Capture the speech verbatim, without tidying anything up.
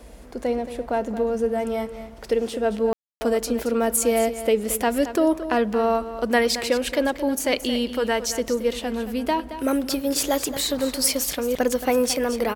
Tutaj na przykład było zadanie, w którym trzeba było podać informacje z tej wystawy tu, albo odnaleźć książkę na półce i podać tytuł wiersza Norwida. Mam dziewięć lat i przyszedłem tu z siostrą i bardzo fajnie się nam gra.